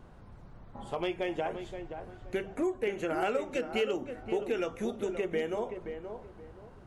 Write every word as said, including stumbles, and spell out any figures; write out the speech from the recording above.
સમય કઈ જાય, કેટલું ટેન્શન. હાલો કે તે લો ઓકે લખ્યું તો કે બહેનો